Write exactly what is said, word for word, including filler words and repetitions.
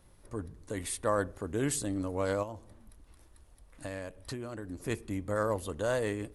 they started producing the well at two hundred fifty barrels a day